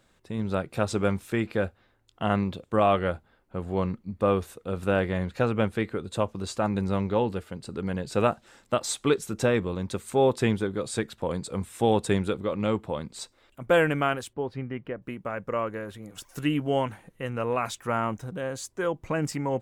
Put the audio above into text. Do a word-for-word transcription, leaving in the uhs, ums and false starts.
Teams like Casa Benfica and Braga have won both of their games. Casa Benfica at the top of the standings on goal difference at the minute. So that, that splits the table into four teams that have got six points and four teams that have got no points. And bearing in mind that Sporting did get beat by Braga, it was three one in the last round. There's still plenty more